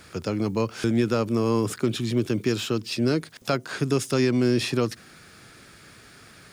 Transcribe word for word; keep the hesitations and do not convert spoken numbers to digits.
Tak, no bo niedawno skończyliśmy ten pierwszy odcinek. Tak dostajemy środki.